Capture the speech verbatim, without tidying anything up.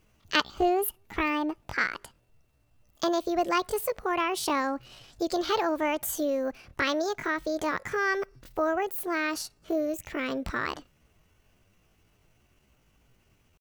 at Who's Crime Pod. And if you would like to support our show, you can head over to buymeacoffee.com forward slash Who's Crime Pod.